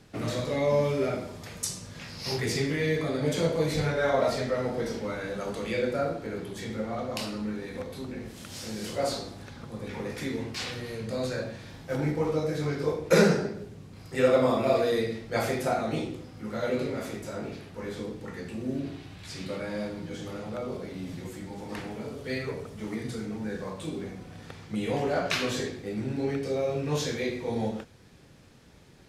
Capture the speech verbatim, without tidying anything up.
Nosotros, la, aunque siempre, cuando hemos hecho exposiciones de ahora, siempre hemos puesto pues, la autoría de tal, pero tú siempre vas bajo el nombre de Costumbre, en nuestro caso, o del colectivo. Entonces, es muy importante sobre todo, y es lo que hemos hablado, de me afecta a mí, lo que haga el otro me afecta a mí. Por eso, porque tú, si tú eres, yo soy Manuel Gago y yo firmo como abogado, pero yo voy esto en el nombre de Costumbre. Mi obra, no sé, en un momento dado no se ve como